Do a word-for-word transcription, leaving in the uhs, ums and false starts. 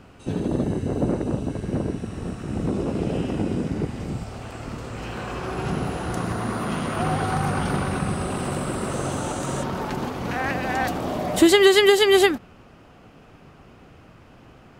조심 조심 조심 조심.